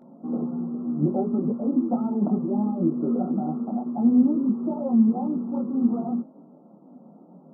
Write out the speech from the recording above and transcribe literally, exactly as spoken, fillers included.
You opened eight bottles of wine, sir. And you didn't sell them one flipping glass